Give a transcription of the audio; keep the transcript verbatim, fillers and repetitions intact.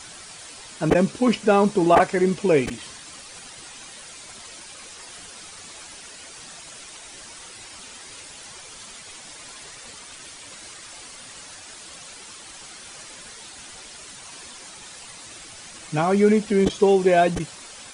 and then push down to lock it in place. Now you need to install the